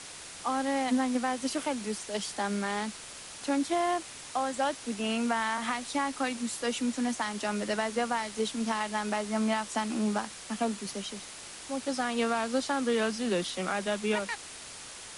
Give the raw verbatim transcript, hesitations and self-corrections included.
آره، زنگ ورزش رو خیلی دوست داشتم من، چون که آزاد بودیم و هر کی هر کاری دوست داشت میتونست انجام بده. بعضیا ورزش میکردن، بعضیا میرفتن اونور. من خیلی دوست داشتم. ما که زنگ ورزش هم ریاضی داشتیم، ادبیات.